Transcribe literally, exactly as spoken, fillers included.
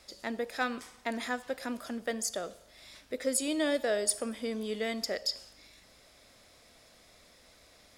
and become and have become convinced of, because you know those from whom you learnt it.